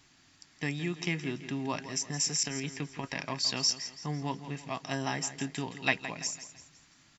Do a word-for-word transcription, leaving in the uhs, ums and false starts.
The U K will do what is necessary to protect ourselves and work with our allies to do likewise.